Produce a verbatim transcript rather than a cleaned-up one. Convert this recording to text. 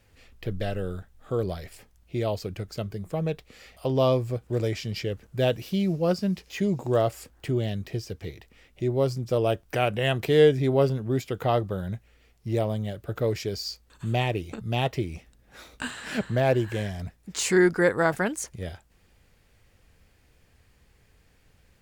to better her life. He also took something from it, a love relationship that he wasn't too gruff to anticipate. He wasn't the like, goddamn kid. He wasn't Rooster Cogburn yelling at precocious Maddie, Matty, Maddie Gann. True Grit reference. Yeah.